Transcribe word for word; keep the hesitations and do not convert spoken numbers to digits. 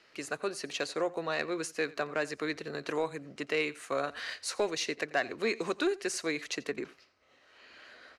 який знаходиться під час уроку, має вивести там в разі повітряної тривоги дітей в сховище і так далі. Ви готуєте своїх вчителів?